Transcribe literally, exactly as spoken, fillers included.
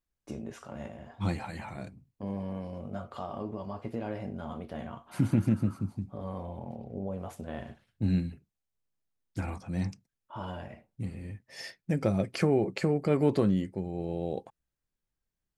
ていうんですかね。はいはいはい。うーん、なんか、うわ、負けてられへんな、みたいな、うーん、思いますね。うん。なるほどね。はい。えー、なんか、教、教科ごとに、こう、